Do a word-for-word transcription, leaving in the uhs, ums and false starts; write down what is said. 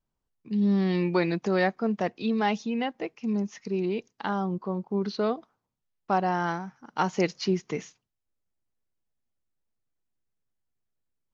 Mm, bueno, te voy a contar. Imagínate que me inscribí a un concurso para hacer chistes.